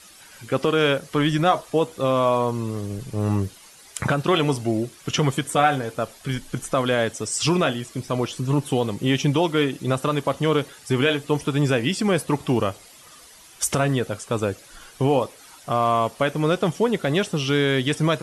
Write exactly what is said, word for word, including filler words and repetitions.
которая проведена под э, контролем СБУ, причем официально это представляется, с журналистским самоучеством, информационным. И очень долго иностранные партнеры заявляли в том, что это независимая структура в стране, так сказать. Вот. Поэтому на этом фоне, конечно же, если мы